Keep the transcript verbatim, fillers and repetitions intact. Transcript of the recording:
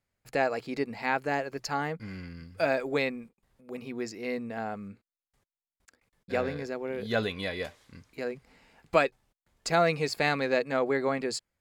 that. Like he didn't have that at the time. Mm. Uh, when when he was in um, Yelling, uh, is that what it is? Yelling, yeah, yeah. Mm. Yelling. But telling his family that, no, we're going to